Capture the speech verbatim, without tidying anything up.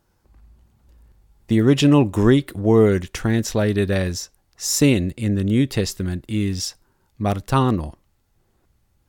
The original Greek word translated as sin in the New Testament is martano.